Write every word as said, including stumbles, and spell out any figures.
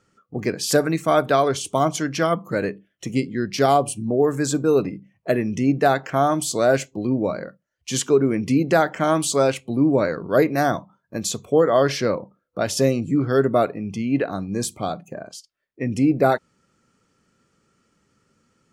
will get a seventy-five dollars sponsored job credit to get your jobs more visibility at Indeed.com slash Blue Wire. Just go to Indeed.com slash Blue Wire right now and support our show by saying you heard about Indeed on this podcast. Indeed.